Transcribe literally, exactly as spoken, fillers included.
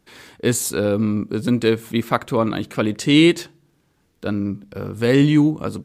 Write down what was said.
ist, ähm, sind die Faktoren eigentlich Qualität, dann äh, Value, also